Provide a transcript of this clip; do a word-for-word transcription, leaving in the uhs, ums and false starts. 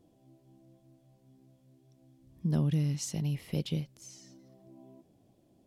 Notice any fidgets,